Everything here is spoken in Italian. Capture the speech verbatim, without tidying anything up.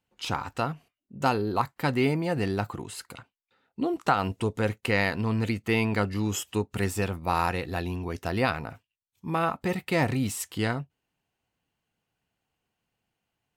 Ciata dall'Accademia della Crusca. Non tanto perché non ritenga giusto preservare la lingua italiana, ma perché rischia